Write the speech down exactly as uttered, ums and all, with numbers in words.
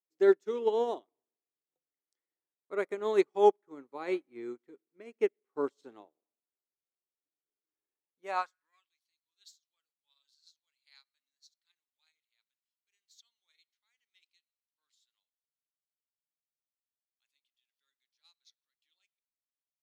They're too long. But I can only hope to invite you to make it personal. Yes, this is what it was, this is what happened, this is kind of why it happened, but in some way, try to make it personal. I think you did a very good job, Mister Craig. Do you like